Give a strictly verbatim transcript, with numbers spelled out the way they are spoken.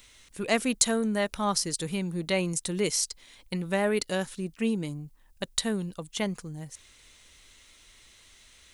Through every tone there passes to him who deigns to list, in varied earthly dreaming, a tone of gentleness.